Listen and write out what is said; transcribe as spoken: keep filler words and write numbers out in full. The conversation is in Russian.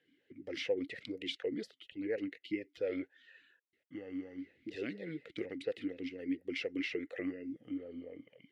большого технологического места, тут, наверное, какие-то дизайнеры, которым обязательно нужно иметь большой-большой экран,